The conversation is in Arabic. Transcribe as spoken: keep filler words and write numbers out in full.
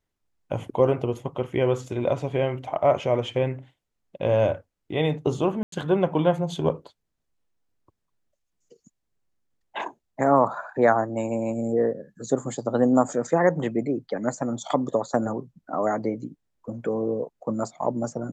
افكار انت بتفكر فيها بس للاسف هي ما بتحققش، علشان آه يعني الظروف مش تخدمنا كلنا في نفس الوقت. اه يعني الظروف مش هتخدمنا في, في حاجات مش بإيديك. يعني مثلا صحاب بتوع ثانوي أو إعدادي، كنتوا كنا أصحاب مثلا